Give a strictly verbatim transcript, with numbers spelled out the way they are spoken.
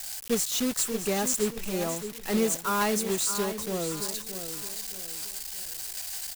His cheeks were ghastly pale, and his eyes were still closed.